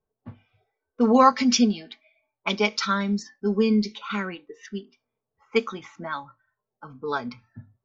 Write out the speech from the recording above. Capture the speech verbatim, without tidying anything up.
The war continued, and at times the wind carried the sweet, sickly smell of blood.